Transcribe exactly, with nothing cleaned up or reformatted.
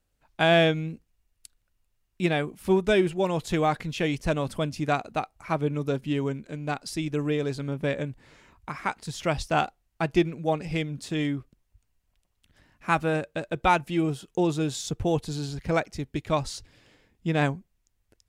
Um, you know, for those one or two, I can show you ten or twenty that, that have another view and, and that see the realism of it. And I had to stress that I didn't want him to have a, a bad view of us as supporters as a collective because, you know,